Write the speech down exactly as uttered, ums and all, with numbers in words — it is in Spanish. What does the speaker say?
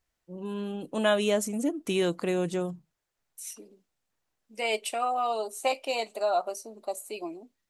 un- una vida sin sentido, creo yo. Sí. De hecho, sé que el trabajo es un castigo, ¿no?